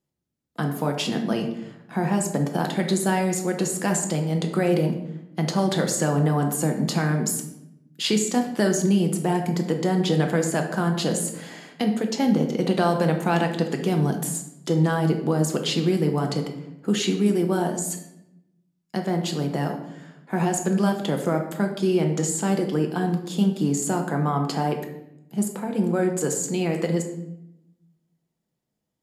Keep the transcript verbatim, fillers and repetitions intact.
Unfortunately, her husband thought her desires were disgusting and degrading, and told her so in no uncertain terms. She stuffed those needs back into the dungeon of her subconscious and pretended it had all been a product of the gimlets, denied it was what she really wanted, who she really was. Eventually, though, her husband left her for a perky and decidedly unkinky soccer mom type, his parting words a sneer that his